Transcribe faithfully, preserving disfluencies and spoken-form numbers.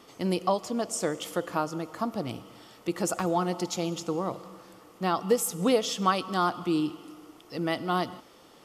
in the ultimate search for cosmic company, because I wanted to change the world. Now, this wish might not be, it might not